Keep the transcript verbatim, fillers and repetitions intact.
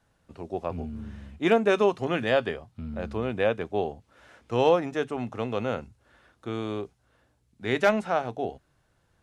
돌고 가고 음. 이런데도 돈을 내야 돼요. 음. 네, 돈을 내야 되고 더 이제 좀 그런 거는 그 내장사하고